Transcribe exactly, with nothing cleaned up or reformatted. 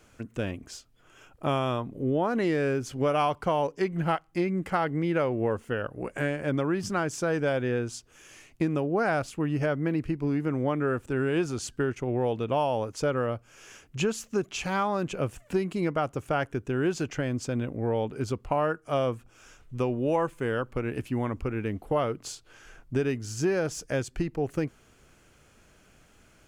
things. Um, one is what I'll call incognito warfare. And the reason I say that is in the West, where you have many people who even wonder if there is a spiritual world at all, et cetera, just the challenge of thinking about the fact that there is a transcendent world is a part of the warfare, put it, if you want to put it in quotes, that exists as people think